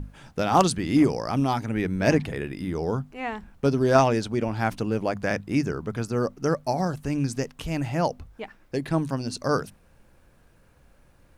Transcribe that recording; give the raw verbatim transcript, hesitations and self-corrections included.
then I'll just be Eeyore. I'm not going to be a medicated Eeyore. Yeah. But the reality is we don't have to live like that either, because there there are things that can help. Yeah. That come from this earth.